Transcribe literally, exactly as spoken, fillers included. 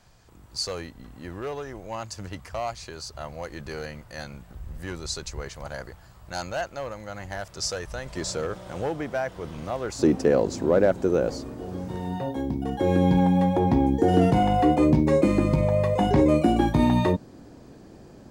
So you really want to be cautious on what you're doing and view the situation, what have you. Now on that note, I'm going to have to say thank you, sir, and we'll be back with another Sea Tales right after this.